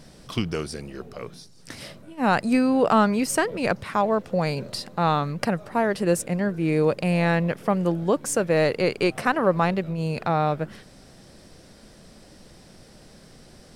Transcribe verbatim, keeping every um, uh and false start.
include those in your posts. Yeah, you um, you sent me a PowerPoint um, kind of prior to this interview, and from the looks of it, it, it kind of reminded me of